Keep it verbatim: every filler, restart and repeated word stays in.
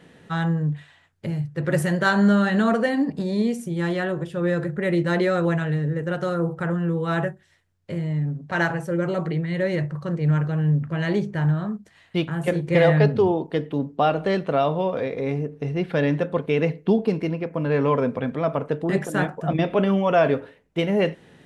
van este, presentando en orden y si hay algo que yo veo que es prioritario, bueno, le, le trato de buscar un lugar eh, para resolverlo primero y después continuar con, con la lista, ¿no? Sí, Así cre- creo que que tu, que tu parte del trabajo eh, es, es diferente porque eres tú quien tiene que poner el orden. Por ejemplo, en la parte pública, a mí, a exacto. mí me ponen un horario. Tienes de